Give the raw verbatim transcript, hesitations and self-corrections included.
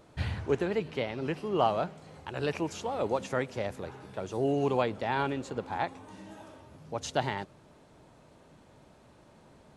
We'll do it again, a little lower and a little slower. Watch very carefully. It goes all the way down into the pack. Watch the hand.